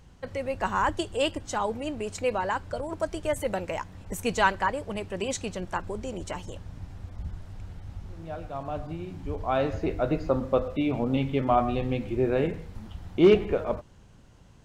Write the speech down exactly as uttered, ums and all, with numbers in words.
करते हुए कहा कि एक चाउमीन बेचने वाला करोड़पति कैसे बन गया, इसकी जानकारी उन्हें प्रदेश की जनता को देनी चाहिए। निहाल गामाजी जो आय से अधिक संपत्ति होने के मामले में घिरे रहे, एक